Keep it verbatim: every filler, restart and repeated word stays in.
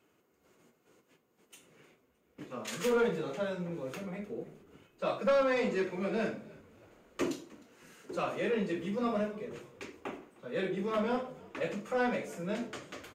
자, 이거를 이제 나타내는 걸 설명했고. 자, 그 다음에 이제 보면은, 자, 얘를 이제 미분 한번 해볼게요. 자, 얘를 미분하면 F'X는